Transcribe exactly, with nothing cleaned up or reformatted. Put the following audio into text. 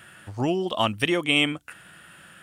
ruled on video game